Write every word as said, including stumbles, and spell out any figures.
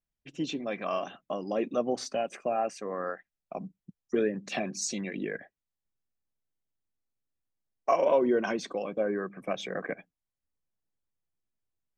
you're teaching like a, a light level stats class or a really intense senior year? Oh, oh, you're in high school. I thought you were a professor. Okay.